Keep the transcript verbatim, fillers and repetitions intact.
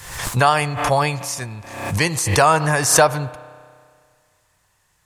nine points, and Vince Dunn has seven